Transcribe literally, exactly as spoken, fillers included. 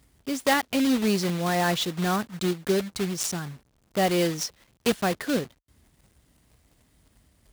Is that any reason why I should not do good to his son? That is, if I could.